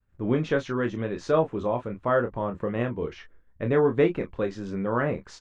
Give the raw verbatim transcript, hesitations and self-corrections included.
The Winchester Regiment itself was often fired upon from ambush, and there were vacant places in the ranks.